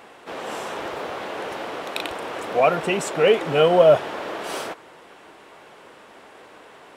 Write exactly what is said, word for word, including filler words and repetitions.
Water tastes great. No, uh,